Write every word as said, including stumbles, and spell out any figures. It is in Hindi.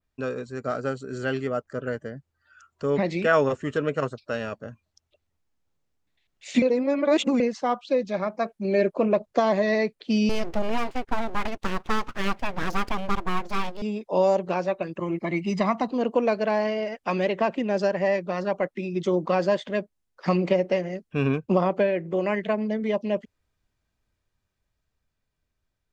जैसे गाजा इसराइल की बात कर रहे थे, तो हाँ जी। क्या होगा फ्यूचर में, क्या हो सकता है यहाँ पे? फ्यूरी में मेरे हिसाब से जहां तक मेरे को लगता है कि दुनिया की कोई बड़ी ताकत आके गाजा के अंदर बैठ जाएगी और गाजा कंट्रोल करेगी। जहां तक मेरे को लग रहा है अमेरिका की नजर है गाजा पट्टी, जो गाजा स्ट्रिप हम कहते हैं, हम्म। वहां पे डोनाल्ड ट्रम्प ने भी अपने